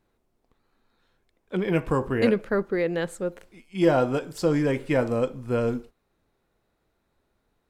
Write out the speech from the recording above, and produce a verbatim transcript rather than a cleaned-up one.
An inappropriate. Inappropriateness with... Yeah, the, so like, yeah, the, the